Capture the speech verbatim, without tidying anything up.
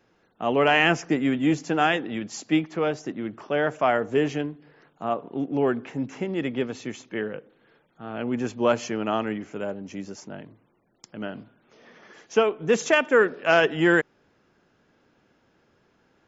Uh, Lord, I ask that you would use tonight, that you would speak to us, that you would clarify our vision. Uh, Lord, continue to give us your Spirit. Uh, and we just bless you and honor you for that in Jesus' name. Amen. So this chapter, uh, you're